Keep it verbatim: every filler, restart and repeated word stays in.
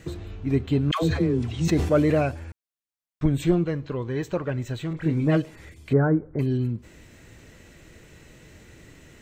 y de que no se dice cuál era la función dentro de esta organización criminal que hay en